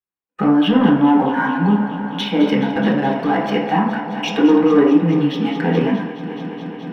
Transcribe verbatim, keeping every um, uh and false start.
Положила ногу на ногу, тщательно подобрав платье так, чтобы было видно нижнее колено.